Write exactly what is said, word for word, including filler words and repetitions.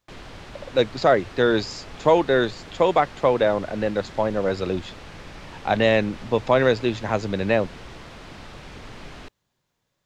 like sorry, there's throw there's throwback, throwdown, and then there's final resolution, and then but final resolution hasn't been announced.